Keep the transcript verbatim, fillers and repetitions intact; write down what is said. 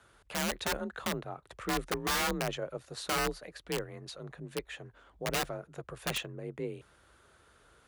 Character and conduct prove the real measure of the soul's experience and conviction, whatever the profession may be.